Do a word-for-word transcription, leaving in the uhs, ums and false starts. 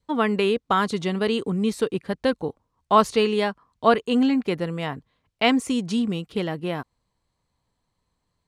One day پانچ جنوری انیس سو اکہتر کو آسٹریلیا اور انگلینڈ کے درمیان ایم سی جی میں کھیلا گیا۔